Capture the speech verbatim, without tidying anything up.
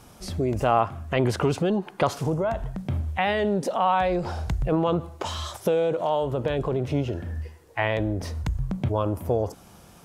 With uh, Angus Grisman, Gus the Hood Rat, and I am one third of a band called Infusion, and one fourth